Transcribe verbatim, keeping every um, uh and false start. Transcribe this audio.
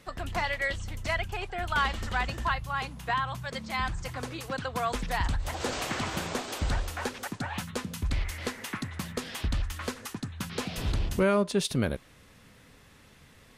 Competitors who dedicate their lives to riding Pipeline battle for the chance to compete with the world's best. Well, just a minute.